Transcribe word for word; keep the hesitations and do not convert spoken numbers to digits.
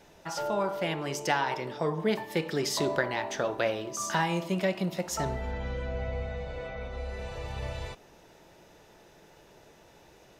As four families died in horrifically supernatural ways, I think I can fix him.